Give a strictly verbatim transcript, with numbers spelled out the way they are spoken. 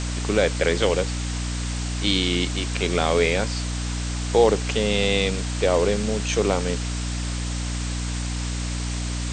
película de tres horas y, y que la veas porque te abre mucho la mente.